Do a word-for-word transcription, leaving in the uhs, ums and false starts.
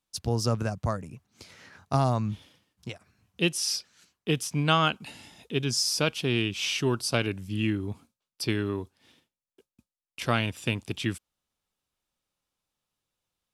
principles of that party. Um, yeah, it's it's not. It is such a short-sighted view to try and think that you've